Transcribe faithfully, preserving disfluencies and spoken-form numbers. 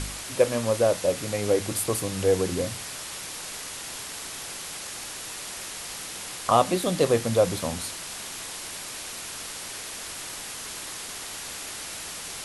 करने में मज़ा आता है कि नहीं भाई कुछ तो सुन रहे बढ़िया। आप भी सुनते भाई पंजाबी सॉन्ग्स?